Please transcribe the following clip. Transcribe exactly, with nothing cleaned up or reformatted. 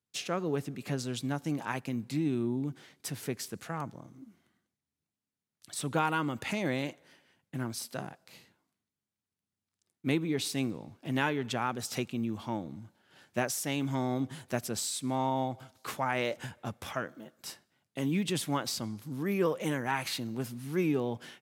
struggle with it because there's nothing I can do to fix the problem. So God, I'm a parent and I'm stuck. Maybe you're single and now your job is taking you home. That same home that's a small, quiet apartment. And you just want some real interaction with real